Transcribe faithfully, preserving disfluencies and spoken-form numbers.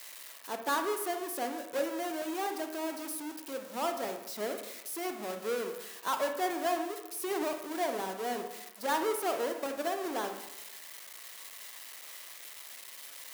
आ ताहि संग संग ओहिमे रोइया जकाँ जे सूतके भऽ जाइत छै से भऽ गेल आ ओकर रंग सेहो उड़य लागल, जाहिसँ ओ पदरंग लाग